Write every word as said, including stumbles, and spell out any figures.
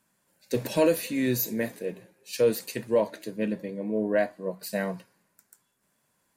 The Polyfuse method shows Kid Rock developing a more rap rock sound.